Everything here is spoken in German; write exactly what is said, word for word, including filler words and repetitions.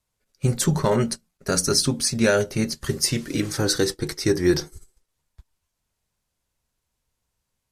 Hinzu kommt, dass das Subsidiaritätsprinzip ebenfalls respektiert wird.